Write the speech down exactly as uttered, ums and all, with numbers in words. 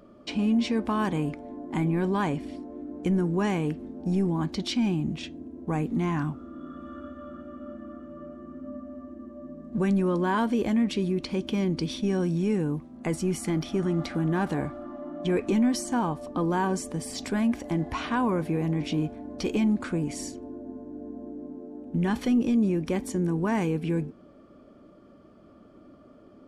Change your body and your life in the way you want to change right now. When you allow the energy you take in to heal you as you send healing to another, your inner self allows the strength and power of your energy to increase. Nothing in you gets in the way of your